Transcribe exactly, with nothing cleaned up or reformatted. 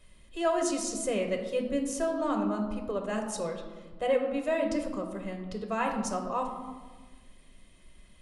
He always used to say that he had been so long among people of that sort that it would be very difficult for him to divide himself off